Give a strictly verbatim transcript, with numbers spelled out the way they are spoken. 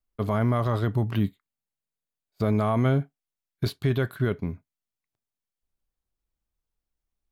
der Weimarer Republik. Sein Name ist Peter Kürten.